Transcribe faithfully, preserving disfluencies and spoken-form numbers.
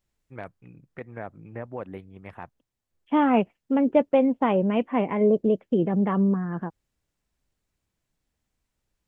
แบบเป็นแบบเนื้อบดอะไรอย่างงี้ไหมครับใช่มันจะเป็นใส่ไม้ไผ่อันเล็กๆสีดำๆมาค่ะ